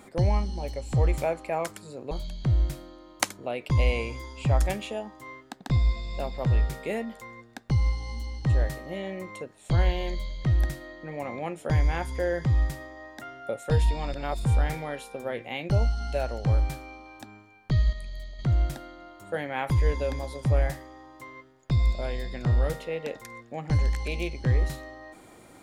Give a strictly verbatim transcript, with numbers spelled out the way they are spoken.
one, like a forty-five cal, does it look like a shotgun shell? That'll probably be good. Drag it into the frame. You're gonna want it one frame after, but first you want to know the frame where it's the right angle. That'll work. Frame after the muzzle flare, uh, you're gonna rotate it one hundred eighty degrees.